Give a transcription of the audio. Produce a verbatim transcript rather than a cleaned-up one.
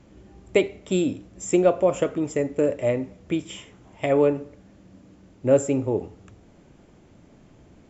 Teck Ghee Singapore Shopping Centre and Peacehaven Nursing Home